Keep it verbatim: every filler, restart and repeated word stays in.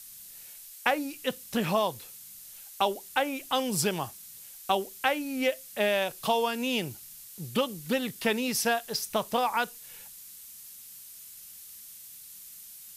أي اضطهاد أو أي أنظمة أو أي قوانين ضد الكنيسة استطاعت